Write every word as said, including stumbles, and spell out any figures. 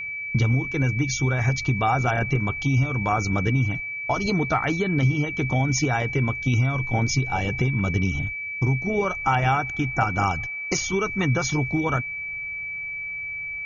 जमहूर के नजदीक सूरह हज की बाज आयतें मक्की हैं और बाज मदनी हैं, और ये मुतअय्यन नहीं है कि कौन सी आयतें मक्की हैं और कौन सी आयतें मदनी हैं। रुकू और आयात की तादाद, इस सूरत में दस रुकू और